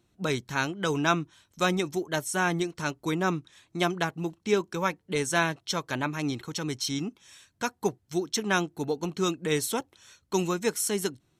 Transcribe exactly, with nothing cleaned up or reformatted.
bảy tháng đầu năm và nhiệm vụ đặt ra những tháng cuối năm nhằm đạt mục tiêu kế hoạch đề ra cho cả năm hai nghìn không trăm mười chín, các cục vụ chức năng của Bộ Công Thương đề xuất cùng với việc xây dựng